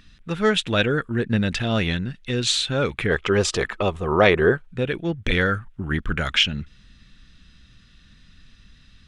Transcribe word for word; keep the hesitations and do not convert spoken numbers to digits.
The first letter, written in Italian, is so characteristic of the writer that it will bear reproduction.